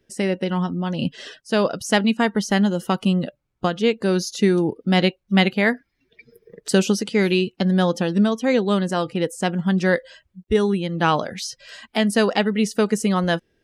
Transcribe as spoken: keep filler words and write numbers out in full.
say that they don't have money. So seventy-five percent of the fucking budget goes to Medi- Medicare, Social Security, and the military. The military alone is allocated seven hundred billion dollars. And so everybody's focusing on the